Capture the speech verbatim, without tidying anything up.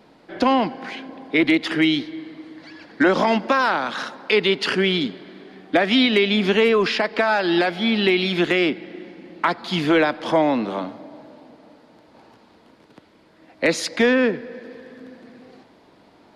Le temple est détruit, le rempart est détruit, la ville est livrée aux chacals, la ville est livrée à qui veut la prendre. Est-ce que